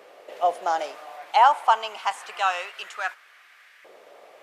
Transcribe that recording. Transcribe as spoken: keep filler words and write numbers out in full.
of money. Our funding has to go into our